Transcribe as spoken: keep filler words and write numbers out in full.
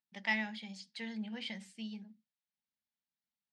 的干扰选就是你会选 C 呢？